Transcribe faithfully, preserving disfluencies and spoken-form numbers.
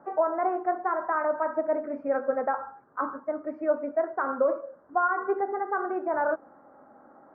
ഒന്നര ഏക്കർ സ്ഥലത്താണ് പച്ചക്കറി കൃഷി ഇറക്കുന്നത്. അസിസ്റ്റന്റ് കൃഷി ഓഫീസർ സന്തോഷ്, വാർഡ് വികസന സമിതി ജനറൽ